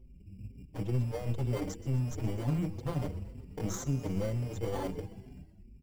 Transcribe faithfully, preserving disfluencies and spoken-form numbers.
I just wanted to experience it one time and see the memories were over.